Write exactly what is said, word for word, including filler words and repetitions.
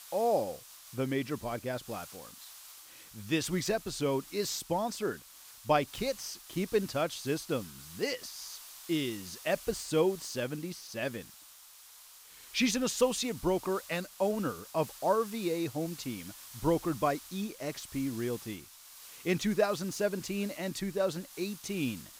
all the major podcast platforms. This week's episode is sponsored by Kits Keep in Touch Systems. This is episode seventy-seven. She's an associate broker and owner of R V A Home Team, brokered by E X P Realty. In two thousand seventeen and two thousand eighteen,